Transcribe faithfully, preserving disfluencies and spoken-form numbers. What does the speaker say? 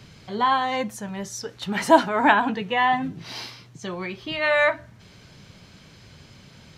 I lied, so I'm gonna switch myself around again. So we're here.